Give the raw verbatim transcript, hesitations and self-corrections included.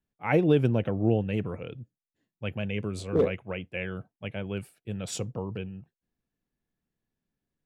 I live in like a rural neighborhood. Like my neighbors are right. like right there. Like I live in a suburban